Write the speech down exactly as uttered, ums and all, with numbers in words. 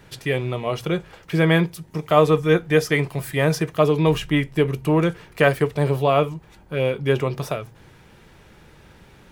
este ano na mostra, precisamente por causa de, desse ganho de confiança e por causa do novo espírito de abertura que a F I U P tem revelado uh, desde o ano passado.